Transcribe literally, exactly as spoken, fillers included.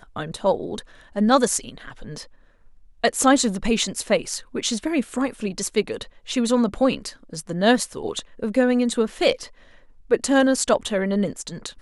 I'm told, another scene happened. At sight of the patient's face, which is very frightfully disfigured, she was on the point, as the nurse thought, of going into a fit, but Turner stopped her in an instant.